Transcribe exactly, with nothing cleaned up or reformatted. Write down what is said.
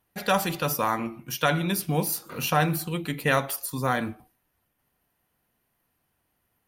darf ich das sagen. Stalinismus scheint zurückgekehrt zu sein.